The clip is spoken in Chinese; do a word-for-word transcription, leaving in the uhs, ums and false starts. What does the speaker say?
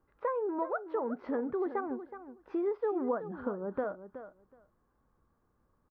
在某种程度上其实是吻合的。